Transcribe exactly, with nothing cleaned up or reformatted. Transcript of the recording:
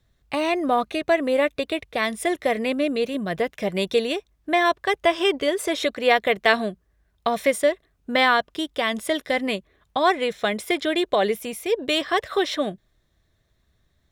ऐन मौके पर मेरा टिकट कैंसल करने में मेरी मदद करने के लिए मैं आपका तहेदिल से शुक्रिया करता हूँ। ऑफ़िसर, मैं आपकी कैंसल करने और रिफ़ंड से जुड़ी पॉलिसी से बेहद खुश हूँ।